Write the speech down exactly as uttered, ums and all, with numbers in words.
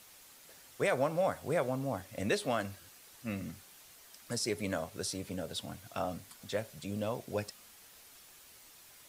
We have one more. We have one more. And this one, hmm, let's see if you know. Let's see if you know this one. Um, Jeff, do you know what